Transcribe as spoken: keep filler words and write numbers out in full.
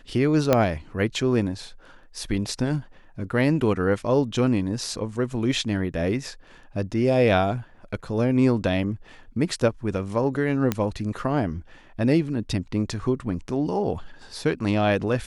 Here was I, Rachel Innes, spinster, a granddaughter of old John Innes of revolutionary days, a D A R, a colonial dame, mixed up with a vulgar and revolting crime, and even attempting to hoodwink the law. Certainly I had left